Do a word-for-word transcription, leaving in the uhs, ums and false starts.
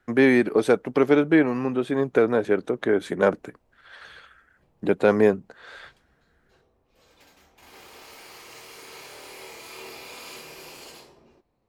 Vivir, o sea, tú prefieres vivir en un mundo sin internet, ¿cierto? Que sin arte. Yo también.